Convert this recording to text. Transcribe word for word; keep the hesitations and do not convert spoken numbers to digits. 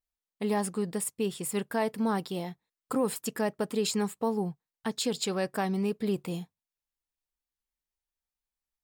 Лязгают доспехи, сверкает магия. Кровь стекает по трещинам в полу, очерчивая каменные плиты.